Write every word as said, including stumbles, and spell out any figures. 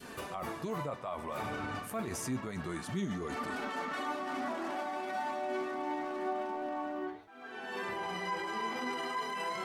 Arthur da Távora, falecido em dois mil e oito.